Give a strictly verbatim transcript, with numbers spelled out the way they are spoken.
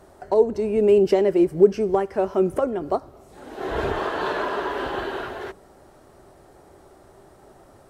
Oh, do you mean Genevieve? Would you like her home phone number?